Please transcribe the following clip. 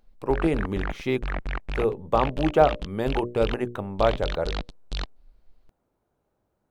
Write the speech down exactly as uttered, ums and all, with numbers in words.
Protein milk shake تہٕ بامبوٗچا mango turmeric کمباچا کَر۔